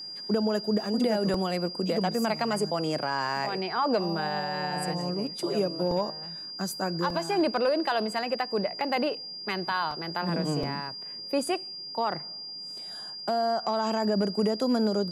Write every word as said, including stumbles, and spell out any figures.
Udah mulai kudaan udah, juga Udah tuh. mulai berkuda, tapi mereka masih poni ride. Poni, oh gemes. Oh, lucu ya, Bo. Astaga. Apa sih yang diperluin kalau misalnya kita kuda? Kan tadi mental, mental hmm. harus siap. Fisik, core. Uh, olahraga berkuda tuh menurut